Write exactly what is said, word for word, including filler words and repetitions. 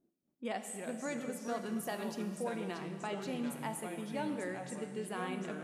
Yes, yes, the bridge was built in seventeen forty-nine by James Essek the Younger to the design of